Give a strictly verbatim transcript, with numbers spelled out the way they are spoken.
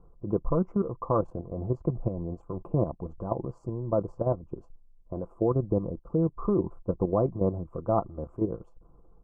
The departure of Carson and his companions from camp was doubtless seen by the savages, and afforded them a clear proof that the white men had forgotten their fears.